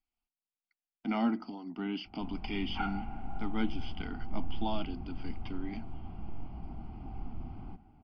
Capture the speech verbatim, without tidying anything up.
An article in British publication The Register applauded the victory.